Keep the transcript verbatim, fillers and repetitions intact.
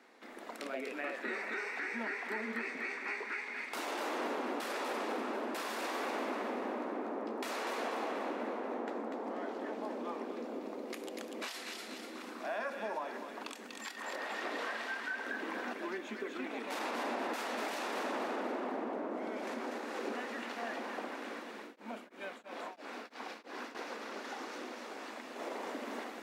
Somebody get nasty. That's more like it. Go ahead and shoot that green.